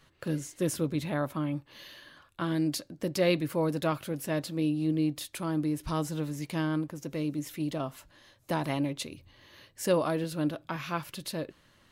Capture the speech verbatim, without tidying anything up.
because this would be terrifying. And the day before, the doctor had said to me, you need to try and be as positive as you can because the babies feed off that energy. So I just went, I have to, t-